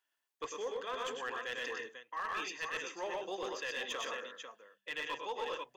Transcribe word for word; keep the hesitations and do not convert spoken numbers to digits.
Before guns were invented, armies had to throw bullets at each other, and if a bullet